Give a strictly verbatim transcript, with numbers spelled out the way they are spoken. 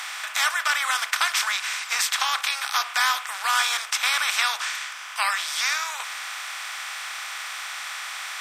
Everybody around the country is talking about Ryan Tannehill. Are you